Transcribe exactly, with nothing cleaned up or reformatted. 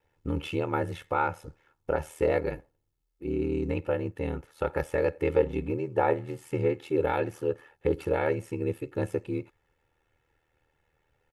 Não tinha mais espaço para Sega e nem para Nintendo. Só que a Sega teve a dignidade de se retirar, isso- retirar a insignificância que